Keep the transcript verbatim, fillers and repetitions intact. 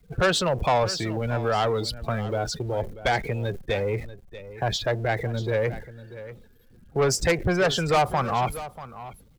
personal policy personal whenever policy I was whenever playing I was basketball, playing back basketball in the day, day hashtag back in the day, was take possessions off on off